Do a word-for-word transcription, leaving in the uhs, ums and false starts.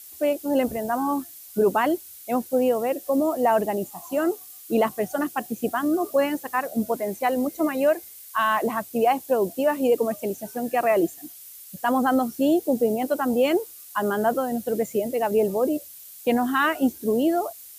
proyectos del Emprendamos Grupal hemos podido ver cómo la organización y las personas participando pueden sacar un potencial mucho mayor a las actividades productivas y de comercialización que realizan. Estamos dando así cumplimiento también al mandato de nuestro presidente Gabriel Boric, que nos ha instruido